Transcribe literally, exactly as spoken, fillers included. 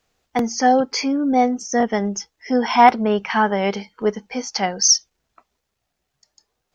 And so two men servants, who had me covered with pistols.